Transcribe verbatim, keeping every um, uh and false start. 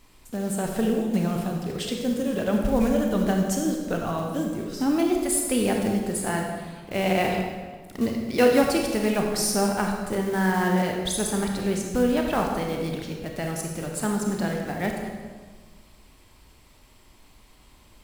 När en så här förlovning har offentliggjorts, tyckte inte du det? De påminner lite om den typen av videos. Ja, men lite stelt och lite så här... Eh, jag, jag tyckte väl också att när prinsessan Märtha Louise börjar prata i det videoklippet där de sitter tillsammans med Derek Barrett,